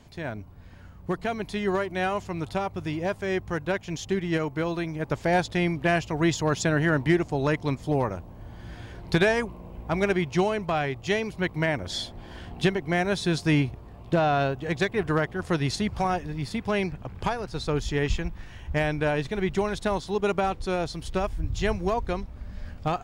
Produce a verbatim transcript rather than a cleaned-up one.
ten. We're coming to you right now from the top of the F A A Production Studio building at the Fast Team National Resource Center here in beautiful Lakeland, Florida. Today, I'm going to be joined by James McManus. Jim McManus is the uh, Executive Director for the, Seapl the Seaplane Pilots Association, and uh, he's going to be joining us, telling us a little bit about uh, some stuff. And Jim, welcome. Uh,